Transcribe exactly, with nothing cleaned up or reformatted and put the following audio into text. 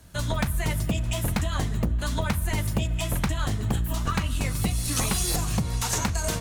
The Lord says it is done. The Lord says it is done. For I hear victory.